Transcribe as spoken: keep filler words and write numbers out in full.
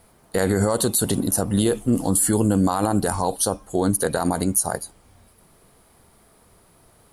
Er gehörte zu den etablierten und führenden Malern der Hauptstadt Polens der damaligen Zeit.